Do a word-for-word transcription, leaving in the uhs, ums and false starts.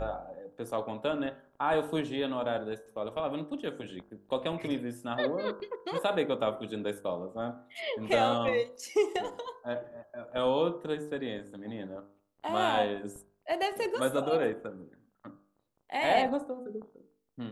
o pessoal contando, né? Ah, eu fugia no horário da escola. Eu falava, eu não podia fugir. Qualquer um que me visse na rua não sabia que eu tava fugindo da escola, sabe? Então, Realmente. é, é- é outra experiência, menina. É, Mas, é, deve ser mas gostoso. adorei também. É É, gostoso, gostoso.